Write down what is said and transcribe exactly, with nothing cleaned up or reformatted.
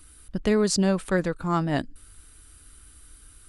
But there was no further comment.